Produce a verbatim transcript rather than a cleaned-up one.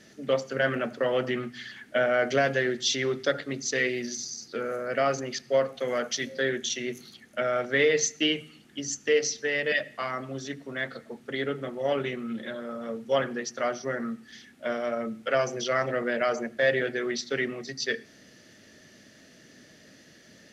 dosta vremena provodim gledajući utakmice iz raznih sportova, čitajući vesti iz te sfere, a muziku nekako prirodno volim, volim da istražujem razne žanrove, razne periode u istoriji muzice.